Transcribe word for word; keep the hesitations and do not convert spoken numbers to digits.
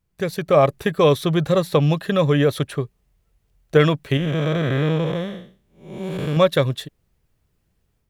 ଅପ୍ରତ୍ୟାଶିତ ଆର୍ଥିକ ଅସୁବିଧାର ସମ୍ମୁଖୀନ ହୋଇଆସୁଛୁ, ତେଣୁ ଫି' କ୍ଷମା ଚାହୁଁଛି।